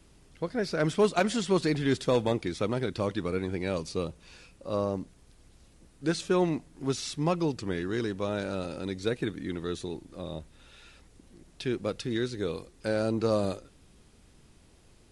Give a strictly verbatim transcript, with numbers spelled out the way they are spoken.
What can I say? I'm supposed. I'm just supposed to introduce twelve Monkeys, so I'm not going to talk to you about anything else. Uh, um, this film was smuggled to me, really, by uh, an executive at Universal uh, two, about two years ago, and uh,